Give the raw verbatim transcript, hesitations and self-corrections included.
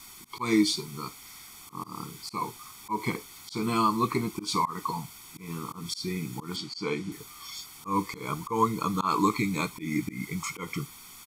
place. And uh, uh, so, okay. So now I'm looking at this article, and I'm seeing, what does it say here? Okay, I'm going, I'm not looking at the, the introductory